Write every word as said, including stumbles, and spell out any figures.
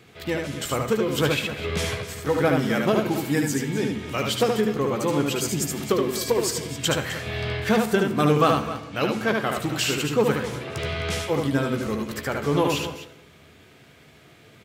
czwartego września w programie jarmarków między innymi warsztaty prowadzone przez instruktorów z Polski i Czech. Haftem malowany, nauka haftu krzyżykowego, oryginalny produkt karkonoszy.